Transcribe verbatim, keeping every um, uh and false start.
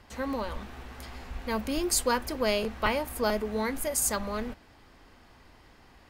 turmoil. Now being swept away by a flood warns that someone